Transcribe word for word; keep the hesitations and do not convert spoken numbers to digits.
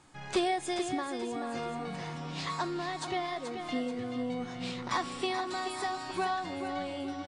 This is my world, a much better view. I feel myself growing.